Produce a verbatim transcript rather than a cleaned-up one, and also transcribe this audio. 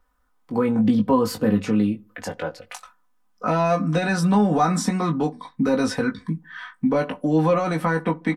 going deeper spiritually, et cetera, et cetera? Uh, there is no one single book that has helped me, but overall, if I had to pick